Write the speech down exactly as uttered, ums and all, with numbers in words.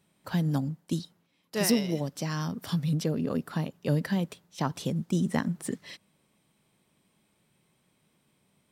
块农地，可是我家旁边就有一块有一块小田地这样子。